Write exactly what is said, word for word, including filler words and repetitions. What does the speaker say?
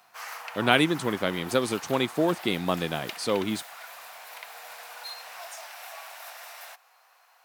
Or not even twenty-five games. That was their twenty-fourth game Monday night. So he's